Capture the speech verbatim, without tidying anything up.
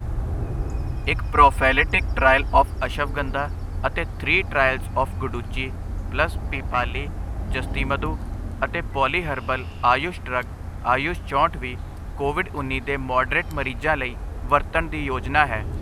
ਇੱਕ prophylactic trial of ashwagandha ਅਤੇ three trials of ਗੁਡੂਚੀ plus pippali, yashtimadhu ਅਤੇ ਪੋਲੀਹਰਬਲ ਆਯੁਸ਼ ਡਰੱਗ ਆਯੁਸ਼ ਚੌਂਹਠ ਵੀ ਕੋਵਿਡ ਉੱਨੀ ਦੇ ਮੌਡਰੇਟ ਮਰੀਜ਼ਾਂ ਲਈ ਵਰਤਣ ਦੀ ਯੋਜਨਾ ਹੈ।